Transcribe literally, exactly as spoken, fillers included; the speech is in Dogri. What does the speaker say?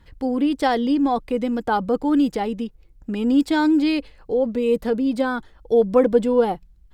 पूरी चाल्ली मौके दे मताबक होनी चाहिदी। में निं चाह्ङ जे ओह् बेथ'बी जां ओभड़ बझोऐ।